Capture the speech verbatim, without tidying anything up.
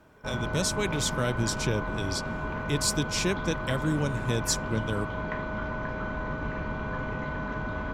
Uh, the best way to describe his chip is it's the chip that everyone hits when they're